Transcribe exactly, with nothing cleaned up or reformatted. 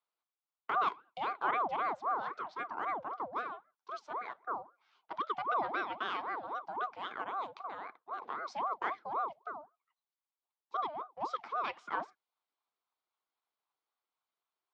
Benar, yang orang jelas muncul satu orang berdua tersebut. Tapi kita tidak mengenal metode orang yang kena dalam satu tahun itu. Jadi, misi Connect Us